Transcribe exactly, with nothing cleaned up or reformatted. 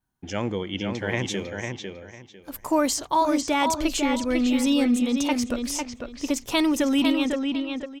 jungle eating tarantulas. tarantulas. Of course, all his dad's pictures were in museums and in textbooks, because Ken was a leading anthropologist.